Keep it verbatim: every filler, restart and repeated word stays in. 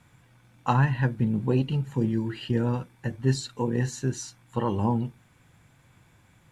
I have been waiting for you here at this oasis for a long